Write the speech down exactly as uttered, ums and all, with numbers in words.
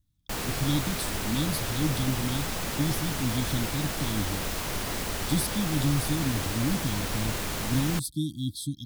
athletics means high jump میں تیسری position پر قائم ہوا، جس کی وجہ سے مجموعی طور پر برونز کے ایک سو